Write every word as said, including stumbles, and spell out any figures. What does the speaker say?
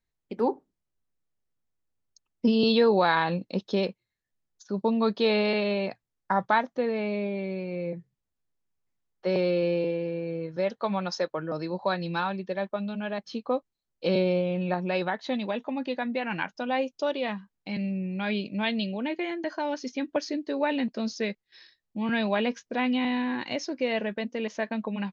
¿Y tú? Sí, yo igual. Es que supongo que aparte de, de ver como, no sé, por los dibujos animados literal cuando uno era chico, eh, en las live action igual como que cambiaron harto las historias. En, no hay, no hay ninguna que hayan dejado así cien por ciento igual, entonces uno igual extraña eso que de repente le sacan como unas